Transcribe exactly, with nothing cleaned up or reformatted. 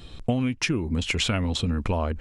"Only two," Mister Samuelson replied.